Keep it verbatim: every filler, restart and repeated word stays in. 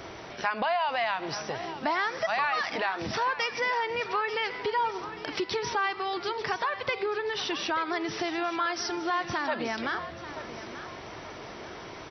Sen bayağı beğenmişsin. Beğendim bayağı ama sadece hani böyle biraz fikir sahibi olduğum kadar bir de görünüşü şu an hani seviyorum aşığım zaten Tabii diyemem. Ki.